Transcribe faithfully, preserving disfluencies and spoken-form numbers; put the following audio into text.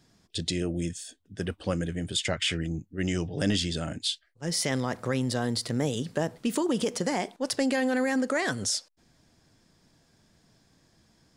to deal with the deployment of infrastructure in renewable energy zones. Those sound like green zones to me, but before we get to that, what's been going on around the grounds?